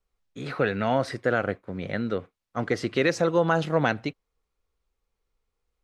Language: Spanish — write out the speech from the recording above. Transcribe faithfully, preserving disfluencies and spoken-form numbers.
Híjole, no, sí te la recomiendo. Aunque si quieres algo más romántico,